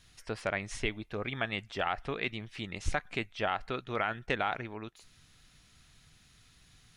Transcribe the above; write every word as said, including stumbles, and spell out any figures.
Questo sarà in seguito rimaneggiato ed infine saccheggiato durante la rivoluzione.